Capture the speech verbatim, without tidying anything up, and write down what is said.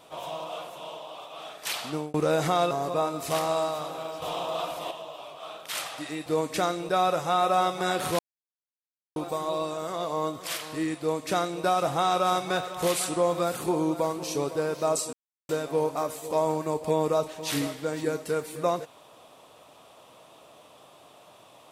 نور حلب الفر دید و کن در حرم خوبان، دید و کن در حرم خسرو خوبان، شده بسته و افغان و پر از شیوه طفلان.